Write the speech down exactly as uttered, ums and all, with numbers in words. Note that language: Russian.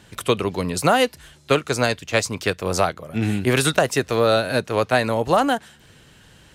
Кто другой не знает, только знают участники этого заговора. Mm-hmm. И в результате этого, этого тайного плана